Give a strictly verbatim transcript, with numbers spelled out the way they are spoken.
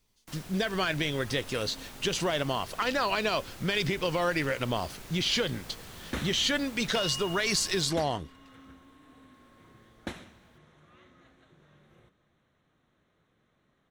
Never mind being ridiculous. Just write them off. I know, I know. Many people have already written them off. You shouldn't. You shouldn't because the race is long.